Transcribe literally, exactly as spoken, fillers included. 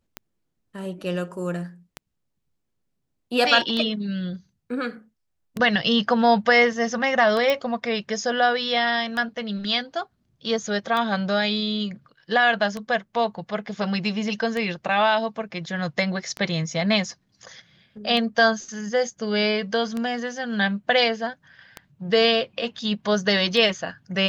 Ay, qué locura. Y Sí, aparte, y mm, ujú, bueno, y como pues eso me gradué, como que vi que solo había en mantenimiento y estuve trabajando ahí, la verdad, súper poco, porque fue muy difícil conseguir trabajo porque yo no tengo experiencia en eso. ujú, Entonces estuve dos meses en una empresa de equipos de belleza,